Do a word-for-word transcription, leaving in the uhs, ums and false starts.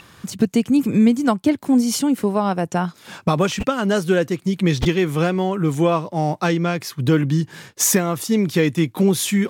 Un petit peu de technique. Mehdi, dans quelles conditions il faut voir Avatar ? Bah, moi, je suis pas un as de la technique, mais je dirais vraiment le voir en IMAX ou Dolby. C'est un film qui a été conçu